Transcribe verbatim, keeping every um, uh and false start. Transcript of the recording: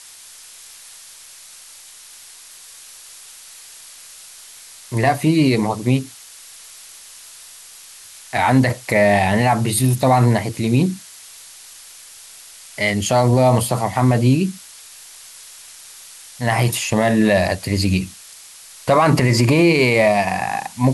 لا، في مهاجمين. عندك آه، هنلعب بزيزو طبعا من ناحية اليمين. آه، ان شاء الله مصطفى محمد يجي. ناحية الشمال آه، تريزيجيه. طبعا تريزيجيه آه،